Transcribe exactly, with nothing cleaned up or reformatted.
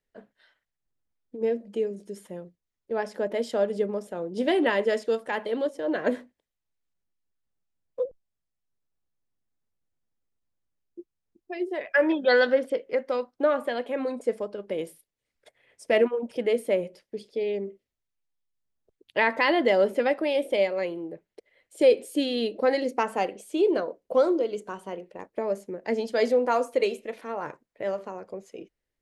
Meu Deus do céu. Eu acho que eu até choro de emoção. De verdade, eu acho que eu vou ficar até emocionada. Pois é. Amiga, ela vai ser. Eu tô. Nossa, ela quer muito ser fotopeça. Espero muito que dê certo, porque é a cara dela. Você vai conhecer ela ainda. Se, se quando eles passarem, se não, quando eles passarem pra próxima, a gente vai juntar os três pra falar, pra ela falar com vocês.